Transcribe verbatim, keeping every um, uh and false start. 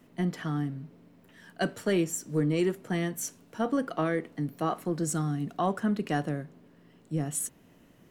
and time. A place where native plants, public art, and thoughtful design all come together. Yes,